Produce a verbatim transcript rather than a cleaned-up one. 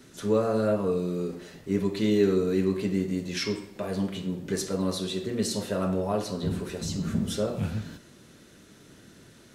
Histoire, euh, évoquer, euh, évoquer des, des, des choses, par exemple, qui ne nous plaisent pas dans la société, mais sans faire la morale, sans dire qu'il faut faire ci ou faut ça. Mmh.